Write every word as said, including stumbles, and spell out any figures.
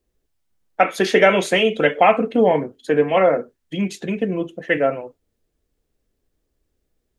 Cara, pra você chegar no centro é quatro quilômetros. Você demora vinte, trinta minutos pra chegar no.